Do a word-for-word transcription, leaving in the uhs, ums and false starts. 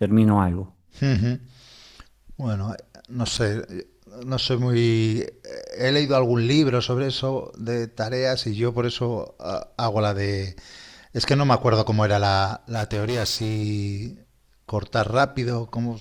termino algo. Uh-huh. Bueno, no sé, no soy muy... He leído algún libro sobre eso, de tareas, y yo por eso hago la de... Es que no me acuerdo cómo era la, la teoría, si cortar rápido, cómo